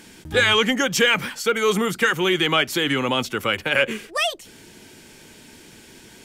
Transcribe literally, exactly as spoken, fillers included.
Yeah, looking good, champ. Study those moves carefully. They might save you in a monster fight. Wait!